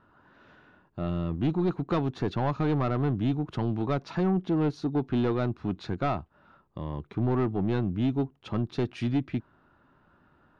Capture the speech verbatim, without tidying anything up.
어, 미국의 국가부채, 정확하게 말하면 미국 정부가 차용증을 쓰고 빌려간 부채가 어, 규모를 보면 미국 전체 지디피